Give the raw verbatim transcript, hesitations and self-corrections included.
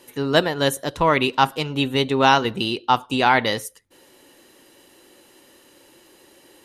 the limitless authority of individuality of the artist.